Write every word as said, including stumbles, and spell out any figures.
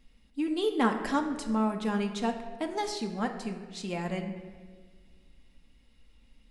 You need not come tomorrow, Johnny Chuck, unless you want to, she added.